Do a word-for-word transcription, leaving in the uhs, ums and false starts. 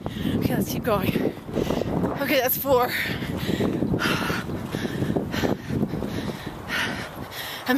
Okay, let's keep going. Okay, that's four.